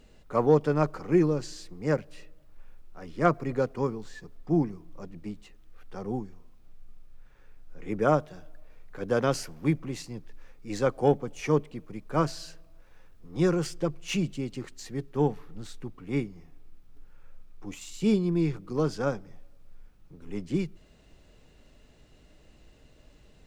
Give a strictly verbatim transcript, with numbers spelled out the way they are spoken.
Кого-то накрыла смерть, а я приготовился пулю отбить вторую. Ребята, когда нас выплеснет из окопа четкий приказ, не растопчите этих цветов наступления. Пусть синими их глазами глядит